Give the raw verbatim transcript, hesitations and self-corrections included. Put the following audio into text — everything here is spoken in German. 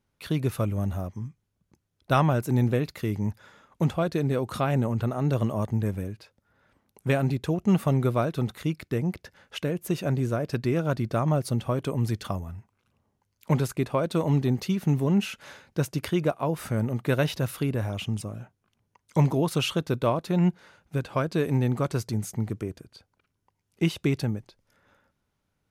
Kriege verloren haben. Damals in den Weltkriegen und heute in der Ukraine und an anderen Orten der Welt. Wer an die Toten von Gewalt und Krieg denkt, stellt sich an die Seite derer, die damals und heute um sie trauern. Und es geht heute um den tiefen Wunsch, dass die Kriege aufhören und gerechter Friede herrschen soll. Um große Schritte dorthin wird heute in den Gottesdiensten gebetet. Ich bete mit.